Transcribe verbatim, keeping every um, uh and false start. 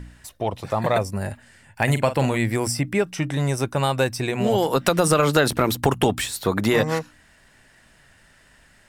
спорта там разные. Они потом и велосипед чуть ли не законодатели мод. Ну, тогда зарождались прям спортобщества, где... Угу.